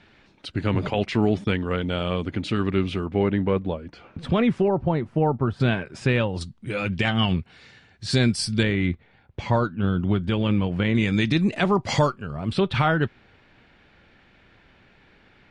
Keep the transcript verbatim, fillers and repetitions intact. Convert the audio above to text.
It's become a cultural thing right now. The conservatives are avoiding Bud Light. twenty-four point four percent sales uh, down since they partnered with Dylan Mulvaney, and they didn't ever partner. I'm so tired of